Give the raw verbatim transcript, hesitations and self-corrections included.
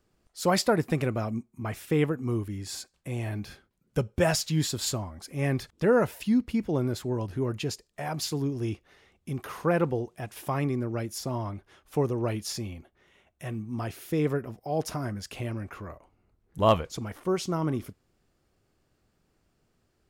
So I started thinking about my favorite movies and the best use of songs. And there are a few people in this world who are just absolutely incredible at finding the right song for the right scene. And my favorite of all time is Cameron Crowe. Love it. So my first nominee for